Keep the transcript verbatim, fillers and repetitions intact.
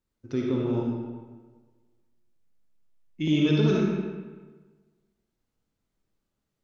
Estoy como... Y me toca a ti.